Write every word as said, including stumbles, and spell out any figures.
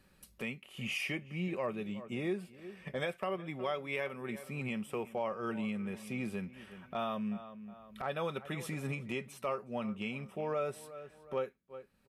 think he should be or that he is, and that's probably why we haven't really seen him so far early in this season. Um, I know in the preseason he did start one game for us, but